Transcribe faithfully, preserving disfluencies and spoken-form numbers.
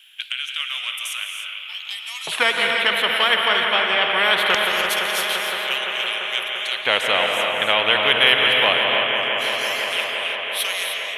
I just don't know what to say. I, I noticed that you kept some firefighters by the apparatus to protect ourselves. You know, they're good neighbors, but...